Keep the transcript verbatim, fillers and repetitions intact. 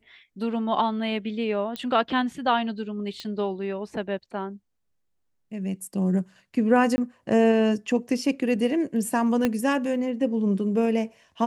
durumu anlayabiliyor. Çünkü kendisi de aynı durumun içinde oluyor o sebepten. Evet, doğru. Kübra'cığım, e, çok teşekkür ederim. Sen bana güzel bir öneride bulundun. Böyle